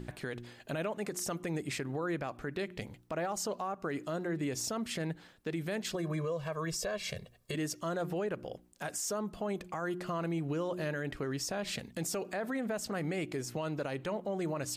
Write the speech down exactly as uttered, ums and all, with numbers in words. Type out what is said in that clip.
accurate, and I don't think it's something that you should worry about predicting. But I also operate under the assumption that eventually we will have a recession. It is unavoidable. At some point, our economy will enter into a recession. And so every investment I make is one that I don't only want to